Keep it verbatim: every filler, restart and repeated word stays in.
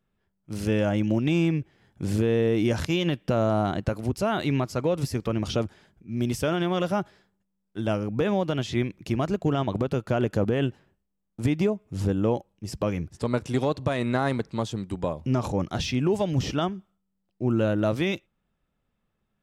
והאימונים, ויכין את, ה, את הקבוצה עם מצגות וסרטונים. עכשיו, מניסיון אני אומר לך, להרבה מאוד אנשים, כמעט לכולם, הרבה יותר קל לקבל וידאו ולא מספרים. זאת אומרת, לראות בעיניים את מה שמדובר. נכון. השילוב המושלם הוא להביא